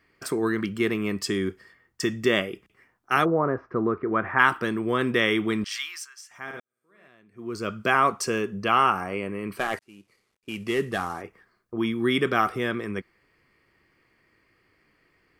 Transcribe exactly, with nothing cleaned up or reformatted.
That's what we're going to be getting into today. I want us to look at what happened one day when Jesus had a friend who was about to die, and in fact, he, he did die. We read about him in the